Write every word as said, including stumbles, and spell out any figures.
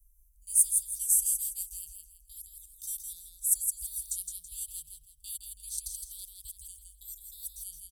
निजाम की सेना में थे और उनकी मां सुल्तान जहां बेगम एक निष्ठावान पत्नी और मां थी।